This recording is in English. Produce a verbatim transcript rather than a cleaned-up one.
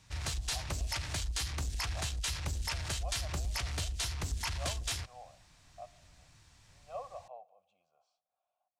What an amazing mission. You know the joy of Jesus. You know the hope of Jesus.